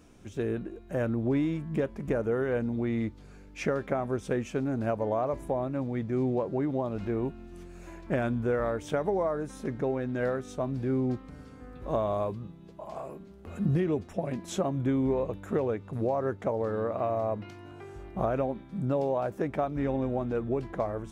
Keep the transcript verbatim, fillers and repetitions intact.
And we get together and we share conversation and have a lot of fun, and we do what we want to do. And there are several artists that go in there. Some do uh, uh, needlepoint, some do acrylic, watercolor. Uh, I don't know, I think I'm the only one that wood carves.